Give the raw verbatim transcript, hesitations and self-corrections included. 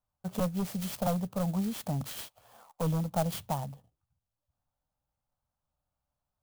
que havia se distraído por alguns instantes, olhando para a espada.